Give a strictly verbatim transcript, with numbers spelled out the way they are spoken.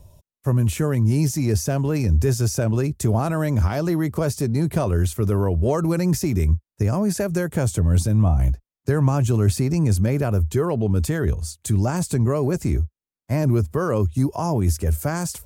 From ensuring easy assembly and disassembly to honoring highly requested new colors for their award-winning seating, they always have their customers in mind. Their modular seating is made out of durable materials to last and grow with you. And with Burrow, you always get fast,